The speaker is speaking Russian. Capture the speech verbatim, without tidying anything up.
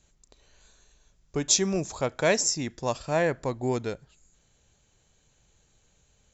почему в хакассии плохая погода